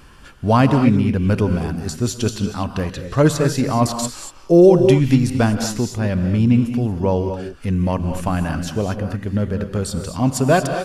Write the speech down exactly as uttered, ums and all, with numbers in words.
Why do we need a middleman? Is this just an outdated process, he asks, or do these banks still play a meaningful role in modern finance? Well, I can think of no better person to answer that